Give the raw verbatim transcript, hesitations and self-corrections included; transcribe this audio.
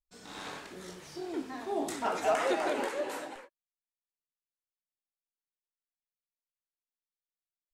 오, 감사합니다.